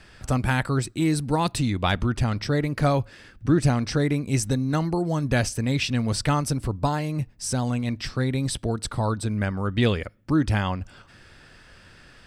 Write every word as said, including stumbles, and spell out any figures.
Locked On Packers is brought to you by Brewtown Trading Co. Brewtown Trading is the number one destination in Wisconsin for buying, selling, and trading sports cards and memorabilia. Brewtown.